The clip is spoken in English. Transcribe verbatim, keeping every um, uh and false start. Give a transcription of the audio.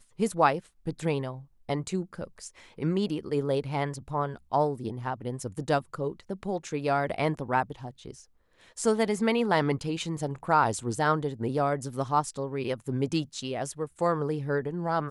His wife, Petrino, and two cooks immediately laid hands upon all the inhabitants of the dovecote, the poultry yard, and the rabbit hutches, so that as many lamentations and cries resounded in the yards of the hostelry of the Medici as were formerly heard in Rome.